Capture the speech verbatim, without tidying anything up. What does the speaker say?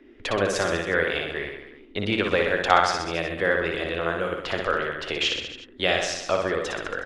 Her tone had sounded very angry. Indeed, of late, her talks with me had invariably ended on a note of temper and irritation. Yes, of real temper.